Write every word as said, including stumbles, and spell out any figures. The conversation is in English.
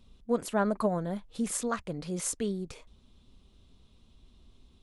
Once round the corner, he slackened his speed.